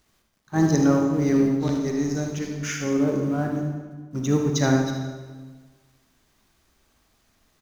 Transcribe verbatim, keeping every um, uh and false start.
nkanjye navuye mu Bwongereza nje gushora imari mu gihugu cyanjye